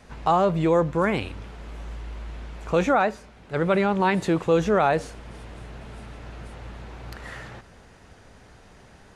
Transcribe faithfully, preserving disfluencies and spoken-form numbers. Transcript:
of your brain. Close your eyes. Everybody online too, close your eyes.